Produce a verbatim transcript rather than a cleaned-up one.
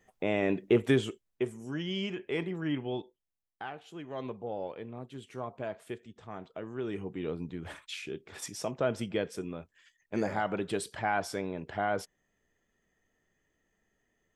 And if this, if Reed, Andy Reid will actually run the ball and not just drop back fifty times, I really hope he doesn't do that shit, because he sometimes he gets in the in the habit of just passing and passing.